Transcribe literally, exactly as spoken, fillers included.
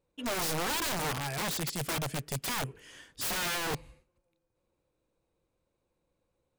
Atlanta, Ohio, sixty-four to fifty-two. So